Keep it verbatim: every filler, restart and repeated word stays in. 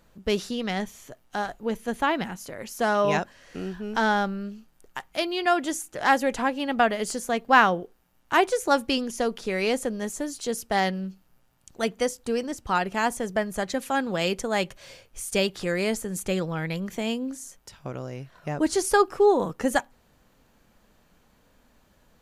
behemoth uh, with the Thigh Master. So, yep. mm-hmm. um, and you know, just as we're talking about it, it's just like, wow, I just love being so curious. And this has just been like this, doing this podcast has been such a fun way to like stay curious and stay learning things. Totally. Yeah. Which is so cool. Cause I,